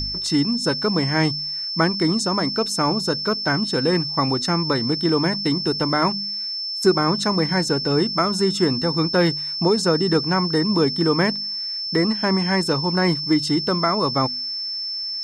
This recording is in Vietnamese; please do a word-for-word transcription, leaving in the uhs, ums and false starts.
chín, giật cấp mười hai. Bán kính gió mạnh cấp sáu, giật cấp tám trở lên, khoảng một trăm bảy mươi ki lô mét tính từ tâm bão. Dự báo trong mười hai giờ tới, bão di chuyển theo hướng Tây, mỗi giờ đi được năm đến mười ki lô mét. Đến hai mươi hai giờ hôm nay, vị trí tâm bão ở vào